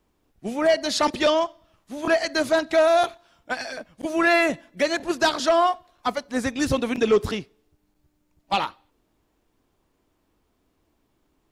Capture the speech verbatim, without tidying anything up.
Vous voulez être des champions? Vous voulez être des vainqueurs? euh, Vous voulez gagner plus d'argent? En fait, les églises sont devenues des loteries. Voilà.